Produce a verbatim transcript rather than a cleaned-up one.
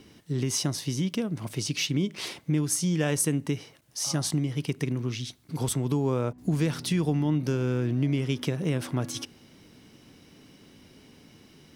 les sciences physiques, enfin physique-chimie, mais aussi la S N T, sciences numériques et technologies. Grosso modo, euh, ouverture au monde numérique et informatique.